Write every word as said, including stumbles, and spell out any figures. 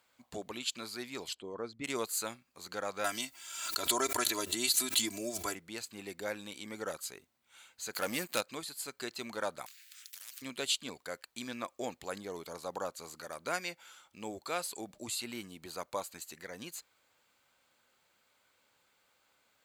публично заявил, что разберется с городами, которые противодействуют ему в борьбе с нелегальной иммиграцией. Сакраменто относится к этим городам. Не уточнил, как именно он планирует разобраться с городами, но указ об усилении безопасности границ